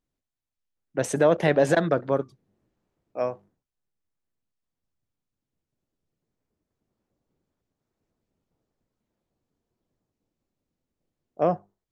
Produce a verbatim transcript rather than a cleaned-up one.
بس دوت هيبقى ذنبك برضو. اه. اه.